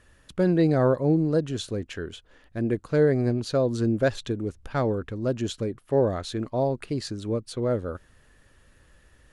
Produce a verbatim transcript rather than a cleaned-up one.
spending our own legislatures and declaring themselves invested with power to legislate for us in all cases whatsoever.